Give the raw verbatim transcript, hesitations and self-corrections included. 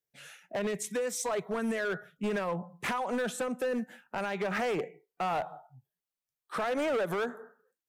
And it's this, like when they're, you know, pouting or something, and I go, hey, uh, cry me a river,